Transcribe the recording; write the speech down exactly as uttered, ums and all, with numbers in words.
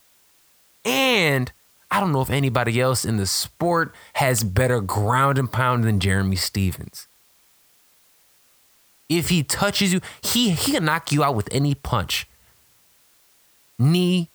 And I don't know if anybody else in the sport has better ground and pound than Jeremy Stephens. If he touches you, he, he can knock you out with any punch. Knee,